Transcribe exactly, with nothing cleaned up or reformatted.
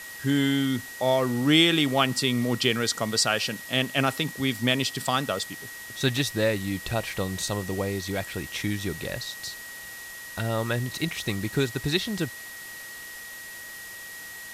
who are really wanting more generous conversation. And, and I think we've managed to find those people. So just there, you touched on some of the ways you actually choose your guests. Um, and it's interesting because the positions are